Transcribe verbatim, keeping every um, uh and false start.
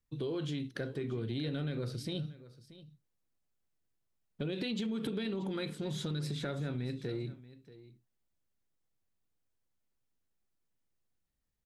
Mudou de categoria, né? Um negócio assim? Eu não entendi muito bem, não, como é que funciona esse chaveamento aí.